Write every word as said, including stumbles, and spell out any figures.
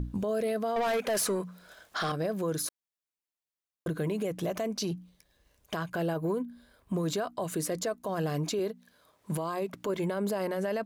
बरें वा वायट आसूं, हांवें वर्गणी घेतल्या तांची. ताका लागून म्हज्या ऑफिसाच्या कॉलांचेर वायट परिणाम जायना जाल्यार